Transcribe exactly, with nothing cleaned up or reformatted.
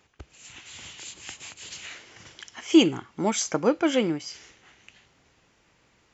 афина может с тобой поженюсь